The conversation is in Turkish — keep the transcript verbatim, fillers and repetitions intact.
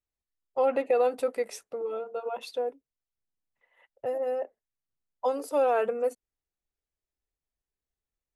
Oradaki adam çok yakışıklı bu arada, başrol. Ee, Onu sorardım.